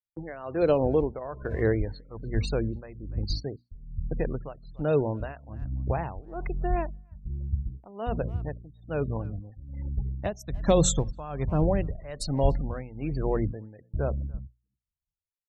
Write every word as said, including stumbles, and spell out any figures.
Here, I'll do it on a little darker area over here so you maybe can see. Look, it looks like snow on that one. Wow, look at that. I love it. That's some snow going in there. That's the coastal fog. If I wanted to add some ultramarine, these have already been mixed up.